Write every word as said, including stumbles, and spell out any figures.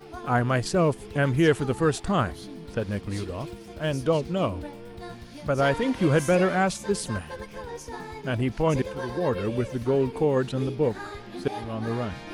I myself am here for the first time, said Nekhludoff, and don't know. But I think you had better ask this man. And he pointed to the warder with the gold cords and the book, sitting on the right.